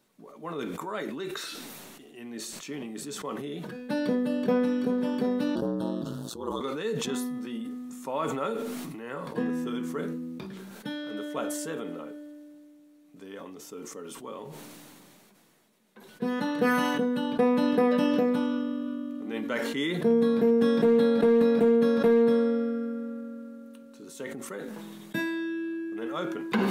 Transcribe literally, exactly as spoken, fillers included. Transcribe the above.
One of the great licks in this tuning is this one here. So what have I got there? Just the five note now on the third fret and the flat seven note there on the third fret as well. And then back here to the second fret and then open.